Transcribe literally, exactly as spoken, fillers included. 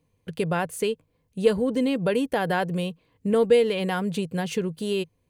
کے بعد سے یہود نے بڑی تعداد میں نوبل انعام جیتنا شروع کیے۔